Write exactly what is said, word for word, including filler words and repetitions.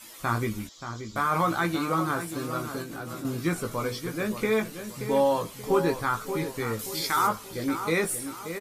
تحویل بگیرید. به هر حال اگه ایران هستین و از اینجا سفارش بدین که با کد تخفیف شب یعنی اس